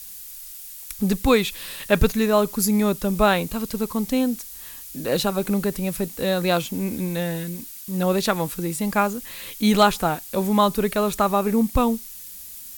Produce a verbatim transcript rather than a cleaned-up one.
Depois, a patrulha dela cozinhou também, estava toda contente, achava que nunca tinha feito, aliás, n- não a deixavam fazer isso em casa, e lá está, houve uma altura que ela estava a abrir um pão.